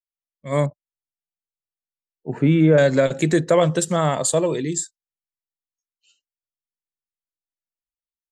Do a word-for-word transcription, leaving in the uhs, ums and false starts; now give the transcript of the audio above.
اه. وفي لا، اكيد طبعا تسمع اصاله واليسا.